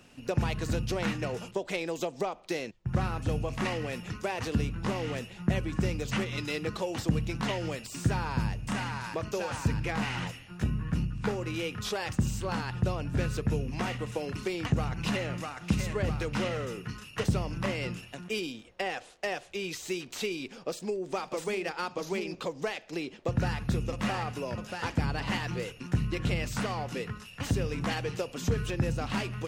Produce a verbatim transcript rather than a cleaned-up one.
The mic is a Drano, volcanoes erupting, rhymes overflowing, gradually growing. Everything is written in the code so it can coincide. My thoughts are guide. forty-eight tracks to slide. The invincible microphone fiend Rakim. Spread the word. Cause I'm N E F F E C T, a smooth operator operating correctly. But back to the problem, I got a habit, you can't solve it. Silly rabbit, the prescription is a hype